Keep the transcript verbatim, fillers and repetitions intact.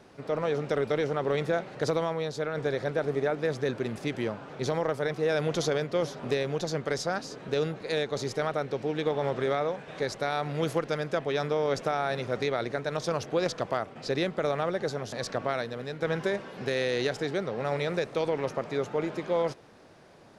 El entorno y es un territorio, es una provincia que se ha tomado muy en serio la inteligencia artificial desde el principio y somos referencia ya de muchos eventos, de muchas empresas, de un ecosistema tanto público como privado que está muy fuertemente apoyando esta iniciativa. Alicante no se nos puede escapar, sería imperdonable que se nos escapara, independientemente de, ya estáis viendo, una unión de todos los partidos políticos.